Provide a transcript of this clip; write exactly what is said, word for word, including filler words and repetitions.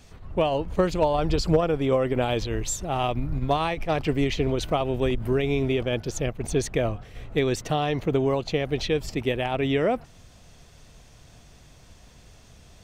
Well, first of all, I'm just one of the organizers. Um, my contribution was probably bringing the event to San Francisco. It was time for the World Championships to get out of Europe.